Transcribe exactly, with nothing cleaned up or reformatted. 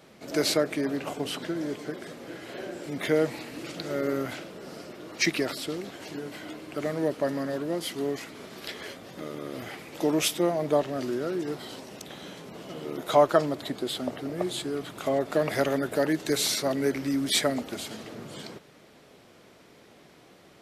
տեսակ եւ իր խոսքը երբեք ինքը չի կեղծել եւ դրանով է պայմանավորված, որ կորուստը անդառնալի է եւ քաղաքական մտքի տեսանկյունից եւ քաղաքական հեռանկարի տեսանելիության տեսանկյունից